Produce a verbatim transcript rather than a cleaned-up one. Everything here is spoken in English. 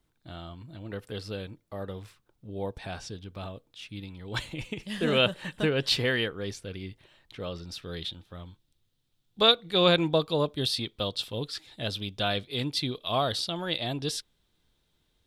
Um, I wonder if there's an Art of War passage about cheating your way through a through a chariot race that he draws inspiration from. But go ahead and buckle up your seatbelts, folks, as we dive into our summary and discussion.